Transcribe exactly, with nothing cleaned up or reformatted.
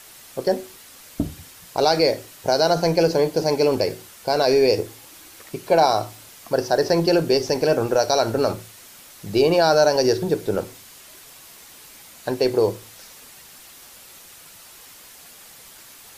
Okay. అలాగే ప్రధాన సంఖ్యలు సంయుక్త సంఖ్యలు ఉంటాయి, కానీ అవి వేరు. ఇక్కడ మరి సరి సంఖ్యలు బేస్ సంఖ్యలు రెండు రకాలు అంటున్నాం. దేని ఆధారంగా చేసుకుని చెప్తున్నాం అంటే ఇప్పుడు